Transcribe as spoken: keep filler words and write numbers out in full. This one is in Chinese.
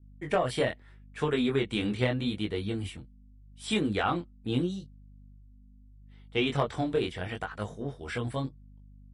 日照县出了一位顶天立地的英雄，姓杨名义。这一套通背全是打得虎虎生风，